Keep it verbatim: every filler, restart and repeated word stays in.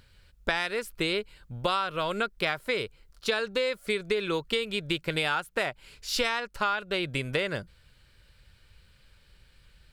Paris दे बा-रौनक cafe चलदे-फिरदे लोकें गी दिक्खने आस्तै शैल थाह्‌र देई दिंदे न।